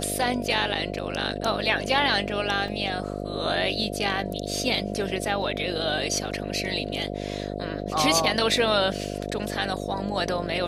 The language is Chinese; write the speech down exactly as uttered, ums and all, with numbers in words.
三家兰州拉哦，两家兰州拉面和一家米线，就是在我这个小城市里面，嗯，之前都是中餐的荒漠，都没有